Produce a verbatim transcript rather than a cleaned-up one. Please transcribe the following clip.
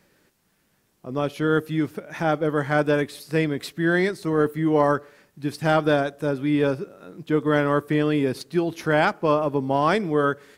I'm not sure if you have ever had that ex- same experience, or if you are just have that, as we uh, joke around in our family, a steel trap uh, of a mind where